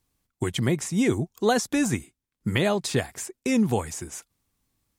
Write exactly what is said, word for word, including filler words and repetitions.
which makes you less busy. Mail checks, invoices,